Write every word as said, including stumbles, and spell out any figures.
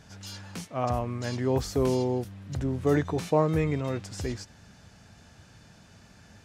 Um, and we also do vertical farming in order to save